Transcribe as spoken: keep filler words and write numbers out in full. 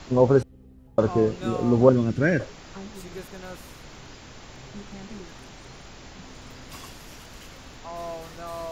no ofrece para que lo, lo vuelvan a traer. Sí, que es que nos... Oh, no.